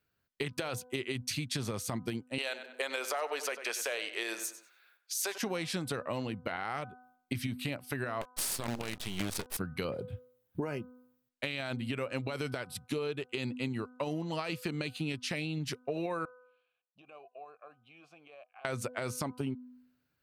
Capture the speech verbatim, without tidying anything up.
it does. It, it teaches us something. And, and as I always like to say is situations are only bad if you can't figure out some way to use it for good. Right. And, you know, and whether that's good in, in your own life and making a change or, you know, or, or using it as, as something